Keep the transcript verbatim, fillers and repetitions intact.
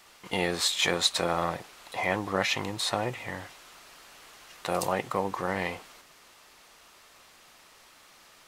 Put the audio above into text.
is just uh, hand brushing inside here, the light gold gray.